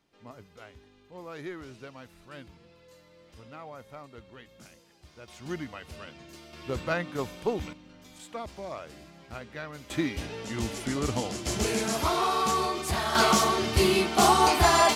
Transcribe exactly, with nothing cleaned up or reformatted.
My bank. All I hear is they're my friend. But now I found a great bank. That's really my friend. The Bank of Pullman. Stop by. I guarantee you'll feel at home. We're hometown people that